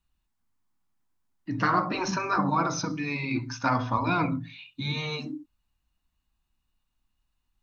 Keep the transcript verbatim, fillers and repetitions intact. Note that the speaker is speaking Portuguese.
Eu estava pensando agora sobre o que você estava falando, e